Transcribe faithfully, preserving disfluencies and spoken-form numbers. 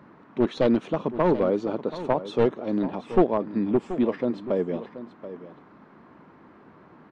Durch seine flache Bauweise hat das Fahrzeug einen hervorragenden Luftwiderstandsbeiwert.